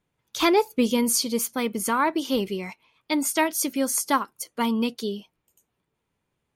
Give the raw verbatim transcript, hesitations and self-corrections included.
Kenneth begins to display bizarre behavior and starts to feel stalked by Nikki.